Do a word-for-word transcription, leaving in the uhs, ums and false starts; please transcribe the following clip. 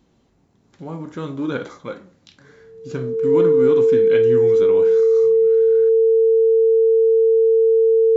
Why would you want to do that? Like, you can you won't be able to fit in any rooms at all.